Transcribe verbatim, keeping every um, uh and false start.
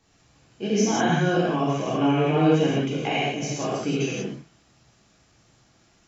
It is not unheard of for a lorry driver to act as sports patron.